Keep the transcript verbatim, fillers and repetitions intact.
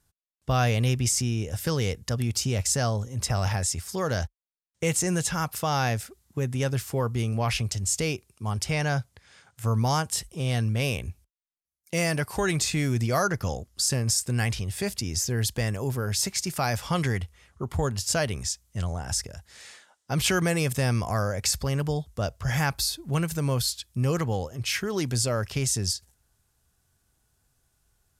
by an A B C affiliate, W T X L, in Tallahassee, Florida. It's in the top five, with the other four being Washington State, Montana, Vermont, and Maine. And according to the article, since the nineteen fifties, there's been over six thousand five hundred reported sightings in Alaska. I'm sure many of them are explainable, but perhaps one of the most notable and truly bizarre cases